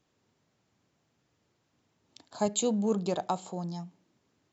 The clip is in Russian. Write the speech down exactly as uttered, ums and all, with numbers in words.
хочу бургер афоня